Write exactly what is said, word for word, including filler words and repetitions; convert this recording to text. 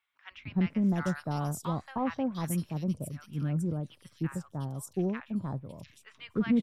Country, country megastar, megastar while also having seven kids. You know, he likes to keep his style cool and casual. This new